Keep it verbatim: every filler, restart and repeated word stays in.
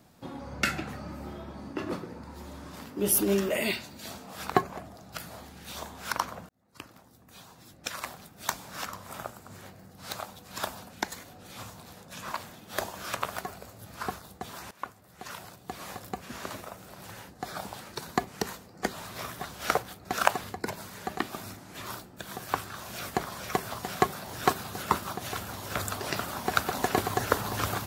बिस्मिल्लाह।